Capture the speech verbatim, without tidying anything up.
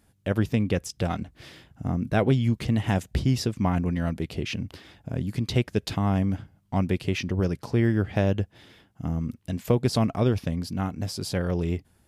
everything gets done. Um, that way you can have peace of mind when you're on vacation. Uh, you can take the time on vacation to really clear your head um, and focus on other things, not necessarily